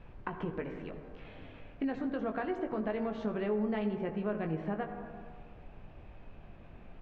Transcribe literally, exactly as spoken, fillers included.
¿A qué precio? En Asuntos Locales te contaremos sobre una iniciativa organizada